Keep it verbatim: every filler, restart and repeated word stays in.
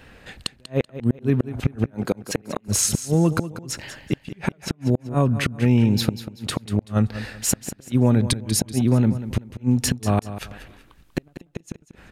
Today, I'm really wrapping around goal setting on the smaller goals. If you have some wild dreams from twenty twenty-one, something that you want to do, something you want to bring to life, then I think this is